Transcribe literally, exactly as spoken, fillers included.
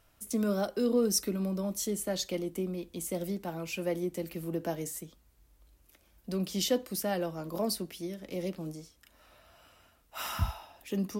estimera heureuse que le monde entier sache qu'elle est aimée et servie par un chevalier tel que vous le paraissez. » Don Quichotte poussa alors un grand soupir et répondit « Je ne pourrais